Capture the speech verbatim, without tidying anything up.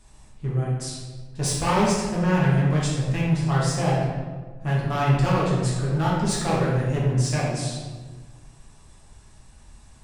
He writes, despised the manner in which the things are said, and my intelligence could not discover the hidden sense.